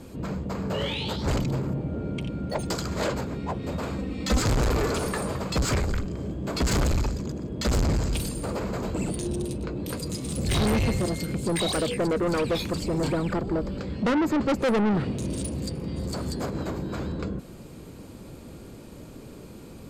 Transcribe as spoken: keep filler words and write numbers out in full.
Será suficiente para obtener una o dos porciones de Ahn'Qarplot. Vamos al puesto de Numa.